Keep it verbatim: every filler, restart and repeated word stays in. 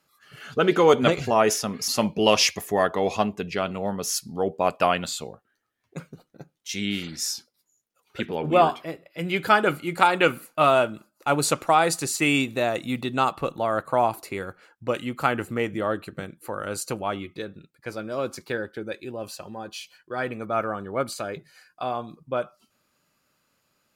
Let me go ahead and like, apply some, some blush before I go hunt the ginormous robot dinosaur. Jeez. People are weird. Well, and, and you kind of, you kind of, um, I was surprised to see that you did not put Lara Croft here, but you kind of made the argument for as to why you didn't, because I know it's a character that you love so much, writing about her on your website. Um, but